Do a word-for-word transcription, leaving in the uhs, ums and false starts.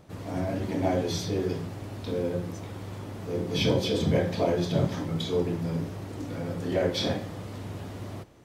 Uh, you can notice there that uh, the, the shell's just about closed up from absorbing the, uh, the yolk sac.